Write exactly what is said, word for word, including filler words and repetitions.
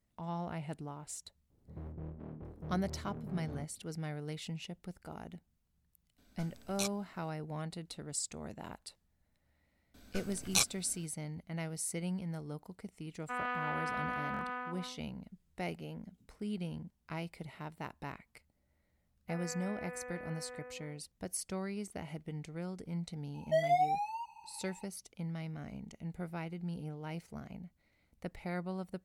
all I had lost. On the top of my list was my relationship with God. And oh, how I wanted to restore that. It was Easter season, and I was sitting in the local cathedral for hours on end, wishing, begging, pleading I could have that back. I was no expert on the scriptures, but stories that had been drilled into me in my youth surfaced in my mind and provided me a lifeline, the parable of the